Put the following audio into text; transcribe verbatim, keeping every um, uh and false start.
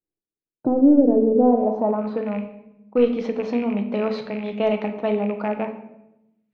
ka võõral või vaenlasel on sõnum, kuigi seda sõnumit ei oska nii kergelt välja lugeda.